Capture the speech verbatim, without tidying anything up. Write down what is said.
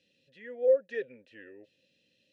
you or didn't you?